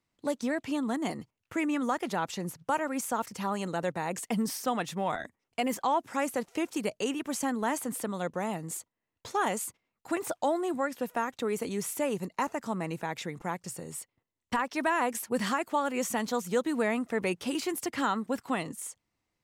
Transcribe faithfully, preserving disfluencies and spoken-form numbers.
Like European linen, premium luggage options, buttery soft Italian leather bags, and so much more. And is all priced at fifty to eighty percent less than similar brands. Plus, Quince only works with factories that use safe and ethical manufacturing practices. Pack your bags with high-quality essentials you'll be wearing for vacations to come with Quince.